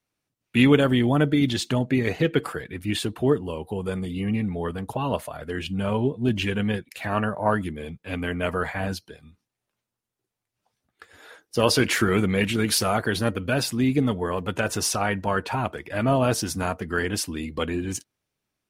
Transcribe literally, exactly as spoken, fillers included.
Be whatever you want to be, just don't be a hypocrite. If you support local, then the union more than qualify. There's no legitimate counter argument, and there never has been. It's also true the Major League Soccer is not the best league in the world, but that's a sidebar topic. M L S is not the greatest league, but it is